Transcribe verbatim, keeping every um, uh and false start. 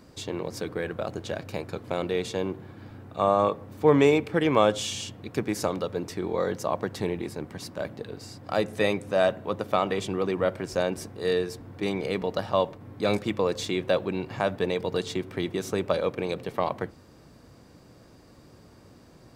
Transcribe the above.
What's so great about the Jack Kent Cooke Foundation? Uh, for me, pretty much, it could be summed up in two words: opportunities and perspectives. I think that what the foundation really represents is being able to help young people achieve that wouldn't have been able to achieve previously by opening up different opportunities.